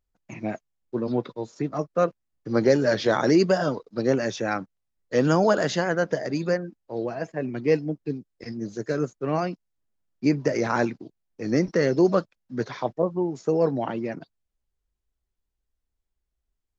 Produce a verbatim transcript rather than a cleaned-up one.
احنا كنا متخصصين اكتر في مجال الاشعه. ليه بقى مجال الاشعه؟ لان هو الاشعه ده تقريبا هو اسهل مجال ممكن ان الذكاء الاصطناعي يبدا يعالجه، لان انت يا دوبك بتحفظه صور معينه.